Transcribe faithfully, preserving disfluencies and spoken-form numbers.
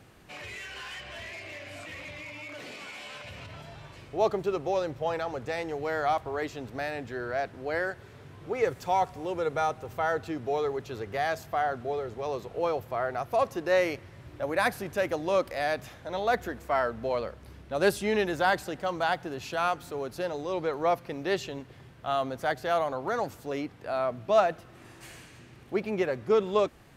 Welcome to the Boiling Point. I'm with Daniel Ware, Operations Manager at Ware. We have talked a little bit about the Fire Tube boiler, which is a gas-fired boiler as well as oil-fired. And I thought today that we'd actually take a look at an electric-fired boiler. Now this unit has actually come back to the shop, so it's in a little bit rough condition. Um, it's actually out on a rental fleet, uh, but we can get a good look